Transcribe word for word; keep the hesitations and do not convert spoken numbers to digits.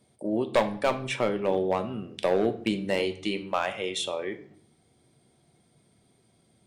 古洞金翠路揾唔到便利店買汽水